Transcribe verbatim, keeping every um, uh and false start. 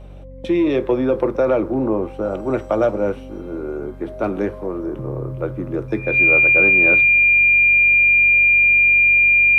Sí, he podido aportar algunos, algunas palabras eh, que están lejos de los, las bibliotecas y de las academias.